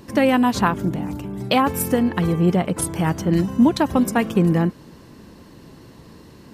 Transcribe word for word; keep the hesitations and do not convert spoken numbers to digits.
Doktor Jana Scharfenberg, Ärztin, Ayurveda-Expertin, Mutter von zwei Kindern